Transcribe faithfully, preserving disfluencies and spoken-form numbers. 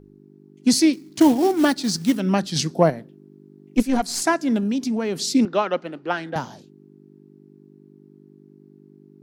You see, to whom much is given, much is required. If you have sat in a meeting where you've seen God open a blind eye,